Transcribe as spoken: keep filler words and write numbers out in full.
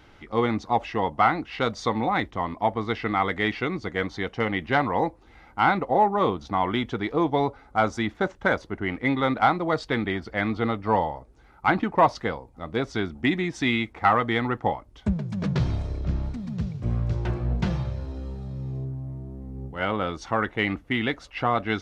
The Owens Offshore Bank shed some light on opposition allegations against the Attorney General, and all roads now lead to the Oval as the fifth test between England and the West Indies ends in a draw. I'm Hugh Crosskill, and this is B B C Caribbean Report. Well, as Hurricane Felix charges